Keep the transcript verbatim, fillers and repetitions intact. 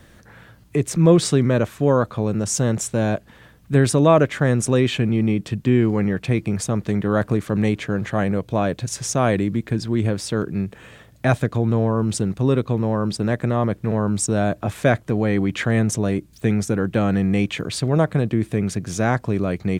It's mostly metaphorical in the sense that there's a lot of translation you need to do when you're taking something directly from nature and trying to apply it to society, because we have certain ethical norms and political norms and economic norms that affect the way we translate things that are done in nature. So we're not going to do things exactly like nature.